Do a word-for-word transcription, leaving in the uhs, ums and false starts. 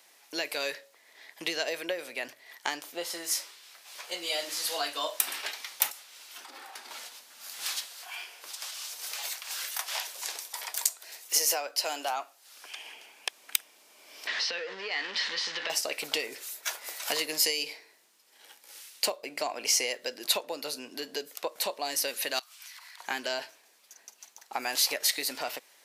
let go, and do that over and over again. And this is, in the end, this is what I got. This is how it turned out. So in the end, this is the best I could do. As you can see, top, you can't really see it, but the top one doesn't, the, the top lines don't fit up, and uh, I managed to get the screws in perfect.